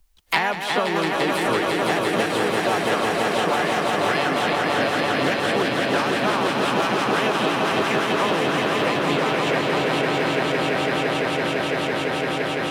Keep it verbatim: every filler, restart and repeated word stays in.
Absolutely free. That's netsuite dot com slash Ramsey. That's netsuite dot com slash Ramsey. Get your own A P I check.